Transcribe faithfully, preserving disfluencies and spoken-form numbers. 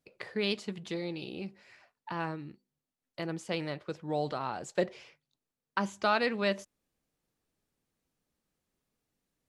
creative journey, um, and I'm saying that with rolled R's, but I started with